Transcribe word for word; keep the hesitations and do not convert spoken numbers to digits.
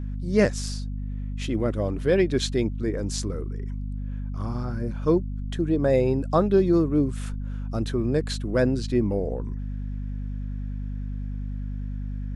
Yes, she went on very distinctly and slowly. I hope to remain under your roof until next Wednesday morn.